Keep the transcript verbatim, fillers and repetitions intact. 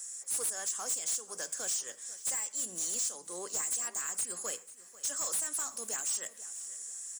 负责朝鲜事务的特使在印尼首都雅加达聚会之后，三方都表示